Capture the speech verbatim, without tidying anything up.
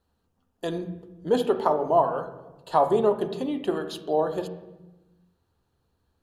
In Mister Palomar, Calvino continued to explore his